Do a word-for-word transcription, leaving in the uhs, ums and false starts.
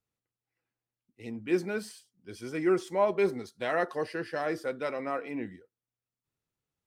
In business, this is a your small business. Dara Kosher Shai said that on our interview.